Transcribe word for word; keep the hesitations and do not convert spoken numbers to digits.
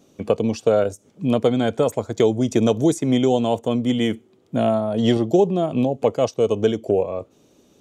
Потому что, напоминаю, Tesla хотел выйти на восемь миллионов автомобилей ежегодно, но пока что это далеко от